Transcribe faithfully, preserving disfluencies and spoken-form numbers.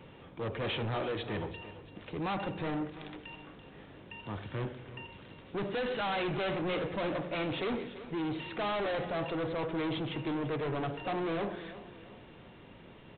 Location, Holiday Stables. Okay, marker pen. Marker pen. With this, I designate the point of entry. The scar left after this operation should be no bigger than a thumbnail.